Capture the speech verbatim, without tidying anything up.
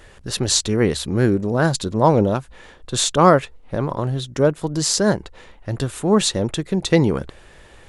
This mysterious mood lasted long enough to start him on his dreadful descent, and to force him to continue it.